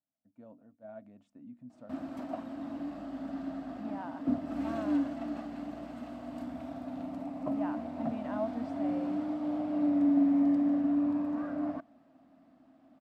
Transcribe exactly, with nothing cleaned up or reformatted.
guilt or baggage that you can start to yeah um, yeah I mean I'll just say